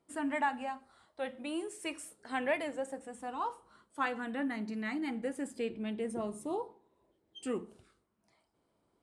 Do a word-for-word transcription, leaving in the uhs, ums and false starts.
Six hundred आ गया, तो it means six hundred is the successor of five hundred ninety nine and this statement is also true.